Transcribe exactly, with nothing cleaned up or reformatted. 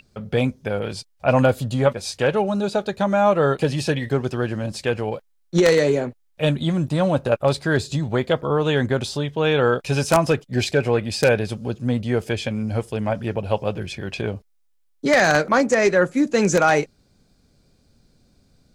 bank those. I don't know if you, do you have a schedule when those have to come out, or because you said you're good with the regimented schedule? Yeah, yeah, yeah. And even dealing with that, I was curious, do you wake up earlier and go to sleep late? Or because it sounds like your schedule, like you said, is what made you efficient and hopefully might be able to help others here too. Yeah, my day, there are a few things that I